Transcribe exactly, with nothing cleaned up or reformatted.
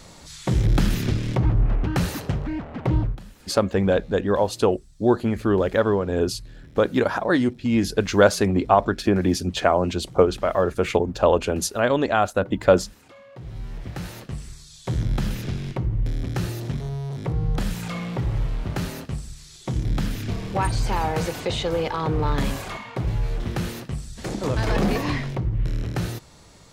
Something that, that you're all still working through like everyone is, but you know, how are U Ps addressing the opportunities and challenges posed by artificial intelligence? And I only ask that because Watchtower is officially online. I love you.